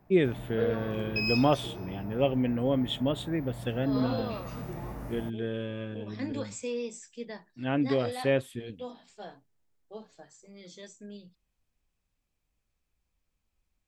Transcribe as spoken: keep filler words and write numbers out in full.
كتير في لمصر، يعني رغم ان هو مش مصري بس غنى اه. وعنده بال احساس كده. عنده لا لا، احساس. تحفة. تحفة حسين الجسمي.